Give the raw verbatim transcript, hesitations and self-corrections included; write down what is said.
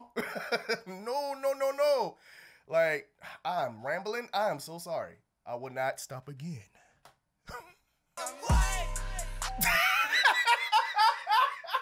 No, no, no, no. Like, I'm rambling. I am so sorry. I will not stop again.